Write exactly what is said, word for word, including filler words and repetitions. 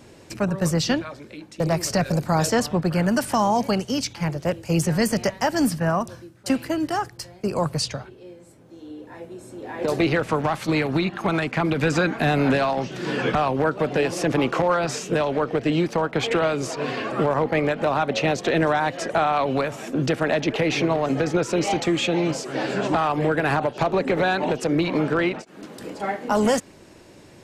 for the position. The next step in the process will begin in the fall when each candidate pays a visit to Evansville to conduct the orchestra. They'll be here for roughly a week when they come to visit, and they'll uh, work with the symphony chorus, they'll work with the youth orchestras. We're hoping that they'll have a chance to interact uh, with different educational and business institutions. Um, we're going to have a public event that's a meet and greet. A list